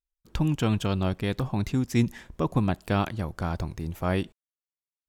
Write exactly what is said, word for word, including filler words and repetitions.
通脹在內嘅多項挑戰，包括物價、油價同電費。